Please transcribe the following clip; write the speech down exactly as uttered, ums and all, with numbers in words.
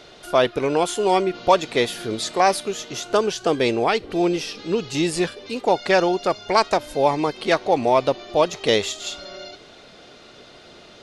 Vai pelo nosso nome, Podcast Filmes Clássicos. Estamos também no iTunes, no Deezer e em qualquer outra plataforma que acomoda podcasts.